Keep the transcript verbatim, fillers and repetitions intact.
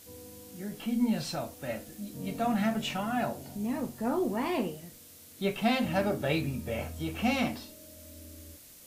You're kidding yourself, Beth. You don't have a child. No, go away. You can't have a baby, Beth. You can't.